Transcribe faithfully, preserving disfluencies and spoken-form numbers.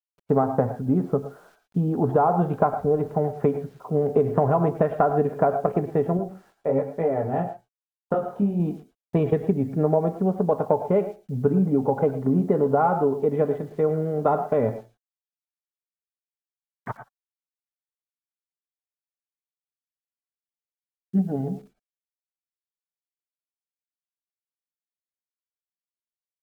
ter mais perto disso, e os dados de cassino, eles são feitos com, eles são realmente testados, verificados para que eles sejam é, fair, né? Tanto que tem gente que diz que no momento que você bota qualquer brilho, qualquer glitter no dado, ele já deixa de ser um dado fair. Uhum.